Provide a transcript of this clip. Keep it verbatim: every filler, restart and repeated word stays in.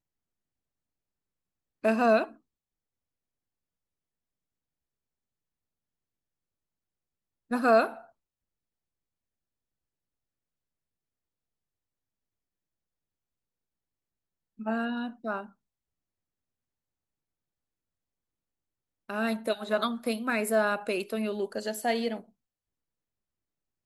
Aham. Aham. Ah, tá. Ah, então já não tem mais a Peyton e o Lucas já saíram.